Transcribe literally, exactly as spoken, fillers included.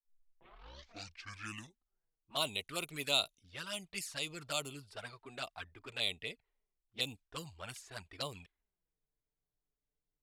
ఆ చర్యలు మా నెట్వర్క్ మీద ఎలాంటి సైబర్ దాడులు జరగకుండా అడ్డుకున్నాయంటే ఎంతో మనశ్శాంతిగా ఉంది.